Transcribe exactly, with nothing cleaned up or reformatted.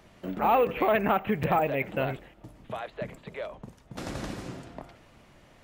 I'll try not to die next time. Five seconds to go.